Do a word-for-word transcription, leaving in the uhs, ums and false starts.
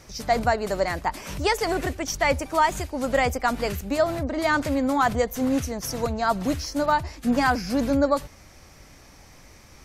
Считай два вида варианта. Если вы предпочитаете классику, выбирайте комплект с белыми бриллиантами. Ну а для ценителей всего необычного, неожиданного,